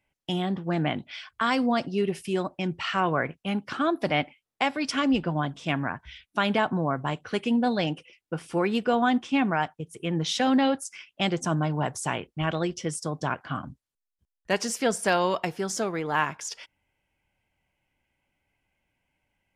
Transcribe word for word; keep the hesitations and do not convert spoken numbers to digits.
and women. I want you to feel empowered and confident every time you go on camera. Find out more by clicking the link before you go on camera. It's in the show notes and it's on my website, natalie tisdall dot com. That just feels so, I feel so relaxed.